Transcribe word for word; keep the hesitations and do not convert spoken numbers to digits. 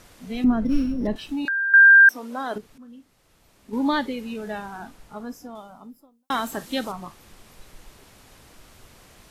அதே மாதிரி லக்ஷ்மி சொன்னா ருக்மிணி, பூமாதேவியோட அவசம் அம்சம் தான் சத்யபாமா.